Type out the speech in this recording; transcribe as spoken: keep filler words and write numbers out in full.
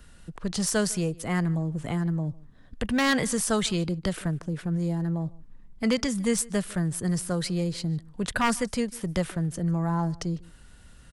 which associates animal with animal. But man is associated differently from the animal, and it is this difference in association which constitutes the difference in morality.